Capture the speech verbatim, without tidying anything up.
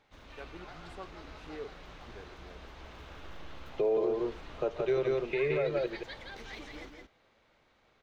Ya böyle duygusal bir şeye girelim yani. Doğru. Katılıyorum. Şey var bir de.